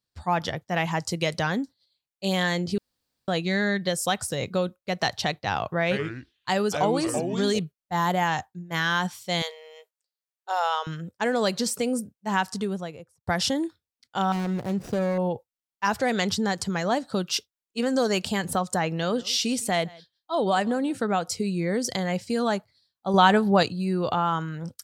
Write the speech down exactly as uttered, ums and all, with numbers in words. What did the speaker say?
project that I had to get done. And he was like, you're dyslexic, go get that checked out. Right. right. I was I always, was always really bad at math and um, I don't know, like just things that have to do with like expression. Um, and so after I mentioned that to my life coach, even though they can't self-diagnose, she said, oh, well, I've known you for about two years. And I feel like a lot of what you um,